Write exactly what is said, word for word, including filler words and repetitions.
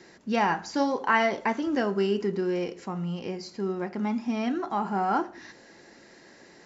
Yeah, so I I think the way to do it for me is to recommend him or her